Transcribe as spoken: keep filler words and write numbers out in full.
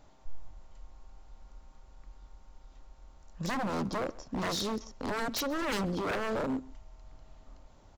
Время идет, бежит, и ничего не делаем.